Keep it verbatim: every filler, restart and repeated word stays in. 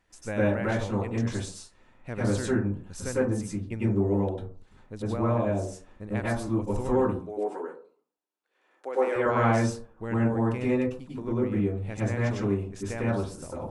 that rational interests have a certain ascendancy in the world, as well as an absolute authority over it. For they arise where an organic equilibrium has naturally established itself.